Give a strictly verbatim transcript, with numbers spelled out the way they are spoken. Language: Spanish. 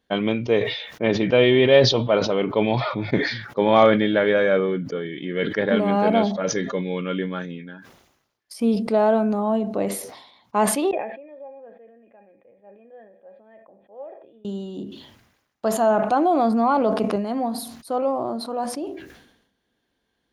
Realmente necesita vivir eso para saber cómo, cómo va a venir la vida de adulto y, y ver que realmente no es Claro, fácil como uno lo imagina. sí, claro, no, y pues así, así nos vamos a hacer únicamente, saliendo de nuestra zona de confort y pues adaptándonos, ¿no? A lo que tenemos, solo, solo así.